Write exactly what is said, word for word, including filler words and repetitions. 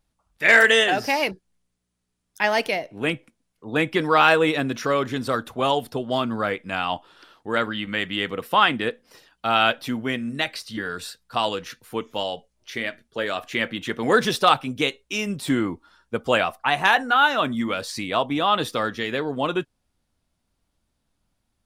There it is. Okay. I like it. Link, Lincoln Riley and the Trojans are twelve to one right now, wherever you may be able to find it, uh, to win next year's college football champ playoff championship. And we're just talking get into the playoff. I had an eye on U S C. I'll be honest, R J. They were one of the